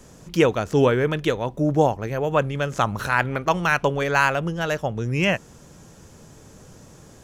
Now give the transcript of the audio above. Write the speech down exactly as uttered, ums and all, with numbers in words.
เกี่ยวกับซวยไว้มันเกี่ยวกับกูบอกเลยไงว่าวันนี้มันสำคัญมันต้องมาตรงเวลาแล้วมึงอะไรของมึงเนี่ย